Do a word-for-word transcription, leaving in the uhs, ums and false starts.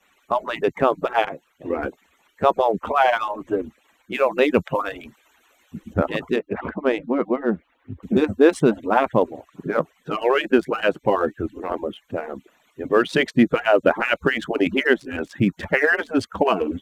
only to come back. Right. Come on clouds, and you don't need a plane. No. It, it, I mean, we're, we're this this is laughable. Yep. So I'll read this last part because we don't have much time. In verse sixty-five, the high priest, when he hears this, he tears his clothes.